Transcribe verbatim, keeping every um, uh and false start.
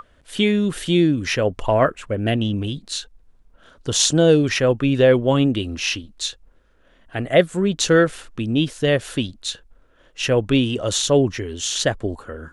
Few, few shall part where many meet. The snow shall be their winding sheet, and every turf beneath their feet shall be a soldier's sepulchre.